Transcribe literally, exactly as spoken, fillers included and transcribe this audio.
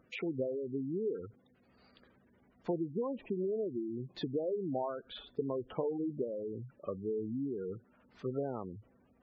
day of the year. For the Jewish community, today marks the most holy day of the year for them.